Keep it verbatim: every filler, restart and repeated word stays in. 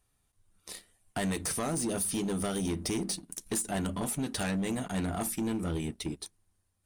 Eine quasi-affine Varietät ist eine offene Teilmenge einer affinen Varietät.